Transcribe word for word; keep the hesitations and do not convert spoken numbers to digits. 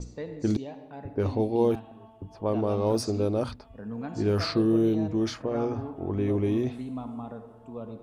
Der Horror, zweimal raus in der Nacht. Wieder schön Durchfall. Ole, ole.